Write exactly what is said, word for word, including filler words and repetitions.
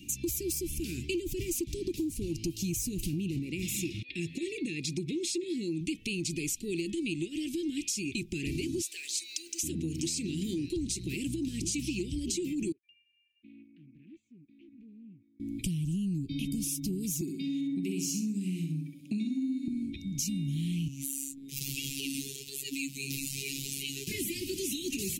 O seu sofá, ele oferece todo o conforto que sua família merece. A qualidade do bom chimarrão depende da escolha da melhor erva mate. E para degustar de todo o sabor do chimarrão, conte com a erva mate Viola de Ouro. Carinho é gostoso. Beijinho é... Hum, demais. Você vive, você é uma preserva dos outros.